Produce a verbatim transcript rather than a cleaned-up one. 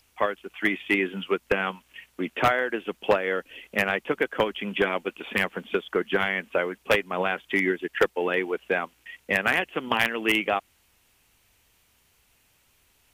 parts of three seasons with them, retired as a player, and I took a coaching job with the San Francisco Giants. I played my last two years at triple A with them, and I had some minor league